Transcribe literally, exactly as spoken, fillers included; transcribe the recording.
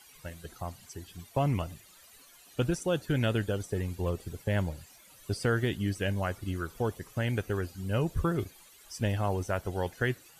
claimed the compensation fund money. But this led to another devastating blow to the family. The surrogate used the N Y P D report to claim that there was no proof Sneha was at the World Trade